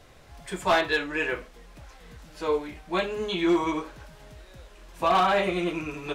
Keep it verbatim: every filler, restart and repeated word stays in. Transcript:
to find the rhythm. So when you find